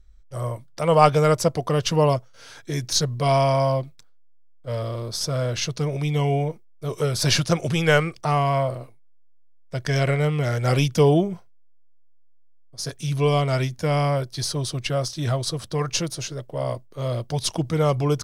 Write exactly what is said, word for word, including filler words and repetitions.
ta nová generace pokračovala i třeba se Shotem Umínou, se Shotem Umínem a také Renem Naritou. Vlastně Evil a Narita, ti jsou součástí House of Torture, což je taková podskupina Bullet